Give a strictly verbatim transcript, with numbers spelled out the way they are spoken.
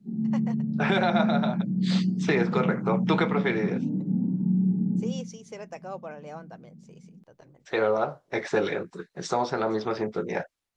Sí, es correcto. ¿Tú qué preferirías? Sí, sí, ser atacado por el león también. Sí, sí, totalmente. Sí, ¿verdad? Excelente. Estamos en la misma sintonía.